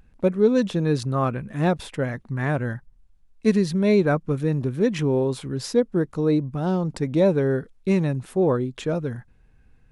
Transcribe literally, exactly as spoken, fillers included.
But religion is not an abstract matter. It is made up of individuals reciprocally bound together in and for each other.